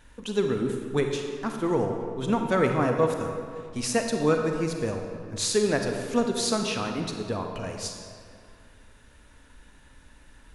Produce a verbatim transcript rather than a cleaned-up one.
Up to the roof, which, after all, was not very high above them, he set to work with his bill, and soon let a flood of sunshine into the dark place.